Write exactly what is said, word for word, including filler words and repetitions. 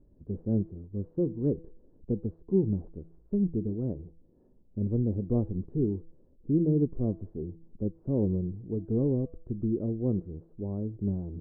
This answer was so great that the schoolmaster fainted away, and when they had brought him to, he made a prophecy that Solomon would grow up to be a wondrous wise man.